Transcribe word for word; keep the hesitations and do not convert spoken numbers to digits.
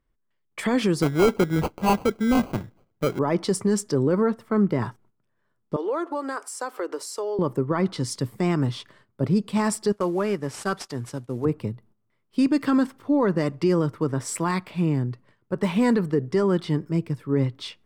Treasures of wickedness profit nothing, but righteousness delivereth from death. The Lord will not suffer the soul of the righteous to famish, but he casteth away the substance of the wicked. He becometh poor that dealeth with a slack hand, but the hand of the diligent maketh rich.